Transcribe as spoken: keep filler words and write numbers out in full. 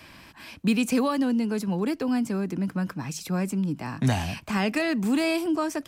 미리 재워놓는 거 좀 오랫동안 재워두면 그만큼 맛이 좋아집니다. 네. 닭을 물에 헹궈서